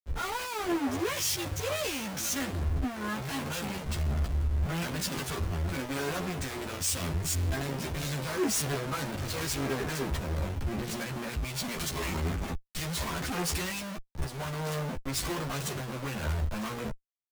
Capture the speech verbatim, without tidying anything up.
Oh, yes she did! Oh, thank you. It's going to be a lovely day with our sons, and it was a very severe moment, because obviously we don't know each other. We just met in that meeting, it was great. It was quite a close game. It was one all. We scored a most of the winner, and I would